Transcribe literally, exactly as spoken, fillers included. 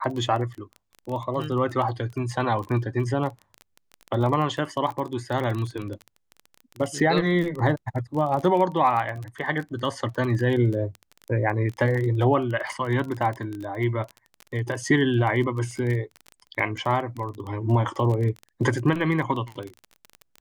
محدش عارف له. هو خلاص مم. دلوقتي واحد وتلاتين سنة أو اتنين وتلاتين سنة، فلما أنا شايف صلاح برضو يستاهلها الموسم ده. بس بالظبط. يعني هت- هتبقى هتبقى برضو ع- يعني في حاجات بتأثر تاني زي ال يعني تا- اللي هو الإحصائيات بتاعة اللعيبة، إيه، تأثير اللعيبة. بس يعني مش عارف برضو هم يختاروا إيه. أنت تتمنى مين ياخدها طيب؟